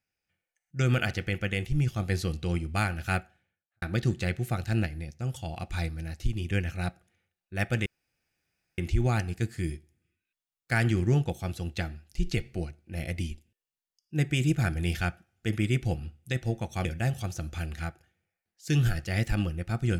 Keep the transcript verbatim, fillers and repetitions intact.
โดยมันอาจจะเป็นประเด็นที่มีความเป็นส่วนตัวอยู่บ้างนะครับหากไม่ถูกใจผู้ฟังท่านไหนเนี่ยต้องขออภัยมาณที่นี้ด้วยนะครับและประเด็นที่ว่านี้ก็คือการอยู่ร่วมกับความทรงจำที่เจ็บปวดในอดีตในปีที่ผ่านมานี้ครับเป็นปีที่ผมได้พบกับความเดี่ยวด้านความสัมพันธ์ครับซึ่งหากจะให้ทำเหมือนในภาพยนตร์